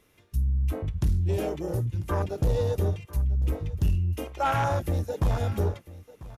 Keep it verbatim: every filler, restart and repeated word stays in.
They're working for the devil. Life is a gamble.